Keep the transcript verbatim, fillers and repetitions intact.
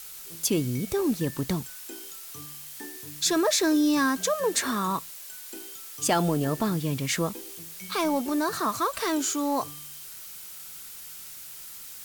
却一动也不动。什么声音啊，这么吵！小母牛抱怨着说，害我不能好好看书。